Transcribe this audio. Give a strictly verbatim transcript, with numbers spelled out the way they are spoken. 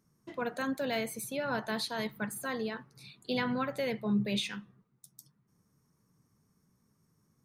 Por tanto la decisiva batalla de Farsalia y la muerte de Pompeyo.